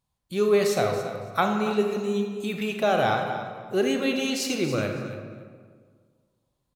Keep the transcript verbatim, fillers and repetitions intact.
U S आव आंनि लोगोनि इ भि कारआ ओरैबायदि सिरिमोन!